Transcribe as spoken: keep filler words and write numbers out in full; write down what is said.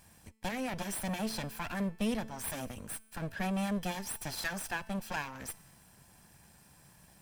Buy your destination for unbeatable savings, from premium gifts to show-stopping flowers.